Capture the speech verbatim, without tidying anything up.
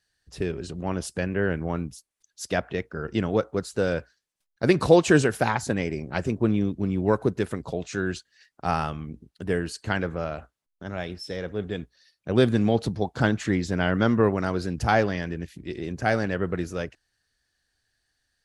too? Is one a spender and one's skeptic, or, you know, what, what's the, I think cultures are fascinating. I think when you, when you work with different cultures, um, there's kind of a, I don't know how you say it. I've lived in, I lived in multiple countries, and I remember when I was in Thailand, and if in Thailand, everybody's like,